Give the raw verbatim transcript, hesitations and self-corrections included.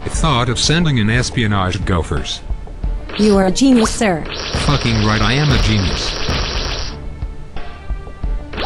thought of sending in espionage gophers. You are a genius, sir. Fucking right, I am a genius.